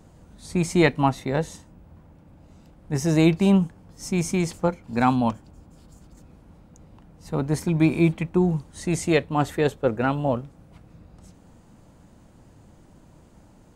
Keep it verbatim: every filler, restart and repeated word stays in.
C C atmospheres, this is eighteen cc's per gram mole. So this will be eighty-two c c atmospheres per gram mole.